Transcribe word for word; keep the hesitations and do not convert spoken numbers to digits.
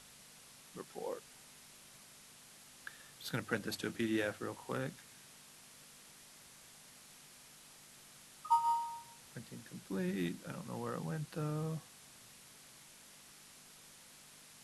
report. I'm just going to print this to a P D F real quick. Printing complete. I don't know where it went though.